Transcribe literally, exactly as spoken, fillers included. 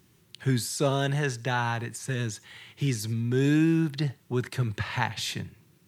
whose son has died, it says he's moved with compassion.